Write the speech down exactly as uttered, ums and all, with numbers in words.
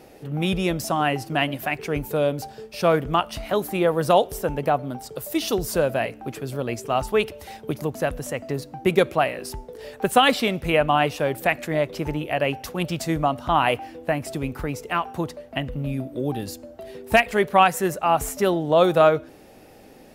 Medium-sized manufacturing firms showed much healthier results than the government's official survey, which was released last week, which looks at the sector's bigger players. The Caixin P M I showed factory activity at a twenty-two month high, thanks to increased output and new orders. Factory prices are still low though.